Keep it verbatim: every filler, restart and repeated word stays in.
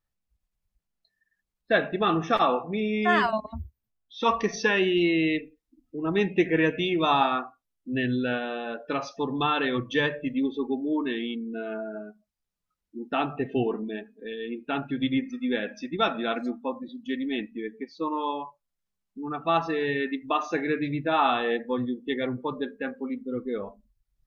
Senti, Manu, ciao, mi... Ciao. so che sei una mente creativa nel eh, trasformare oggetti di uso comune in, eh, in tante forme, eh, in tanti utilizzi diversi. Ti va di darmi un po' di suggerimenti? Perché sono in una fase di bassa creatività e voglio impiegare un po' del tempo libero che ho.